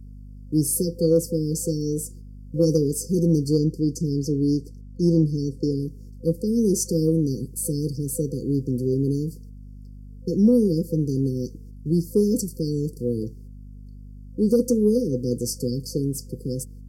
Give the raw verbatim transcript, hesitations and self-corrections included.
receptacles for our cells, whether it's hitting the gym three times a week, eating healthier, or finally starting that side hustle that we've been dreaming of. But more often than not, we fail to follow through. We get derailed by distractions, procrastination,